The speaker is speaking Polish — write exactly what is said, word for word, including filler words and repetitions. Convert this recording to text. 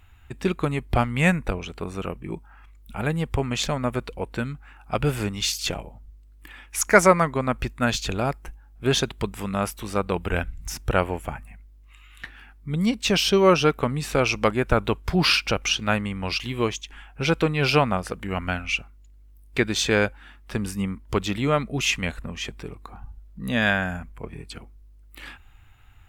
Nie tylko nie pamiętał, że to zrobił, ale nie pomyślał nawet o tym, aby wynieść ciało. Skazano go na piętnaście lat, wyszedł po dwunastu za dobre sprawowanie. Mnie cieszyło, że komisarz Bagieta dopuszcza przynajmniej możliwość, że to nie żona zabiła męża. Kiedy się tym z nim podzieliłem, uśmiechnął się tylko. Nie, powiedział.